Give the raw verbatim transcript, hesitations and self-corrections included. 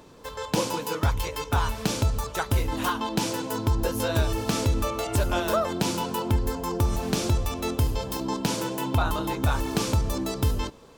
Work with the racket and bat, jacket and hat, deserve to earn. Family back.